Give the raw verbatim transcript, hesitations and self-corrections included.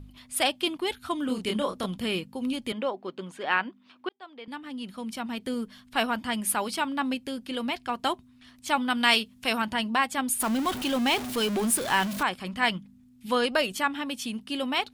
sẽ kiên quyết không lùi tiến độ tổng thể cũng như tiến độ của từng dự án, quyết tâm đến năm hai nghìn không trăm hai mươi tư phải hoàn thành sáu trăm năm mươi tư ki lô mét cao tốc. Trong năm nay, phải hoàn thành ba trăm sáu mươi mốt ki lô mét với bốn dự án phải khánh thành. Với bảy trăm hai mươi chín ki lô mét